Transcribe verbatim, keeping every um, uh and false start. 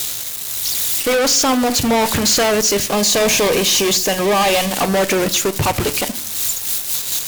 He was somewhat more conservative on social issues than Ryan, a moderate Republican.